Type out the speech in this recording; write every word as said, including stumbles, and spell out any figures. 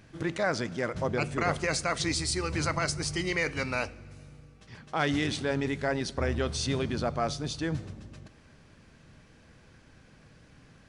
Приказы, герр оберфюрер. Отправьте оставшиеся силы безопасности немедленно. А если американец пройдет силы безопасности?